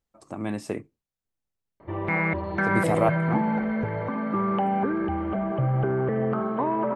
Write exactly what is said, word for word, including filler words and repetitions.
También es sí. De Bizarrap, ¿no?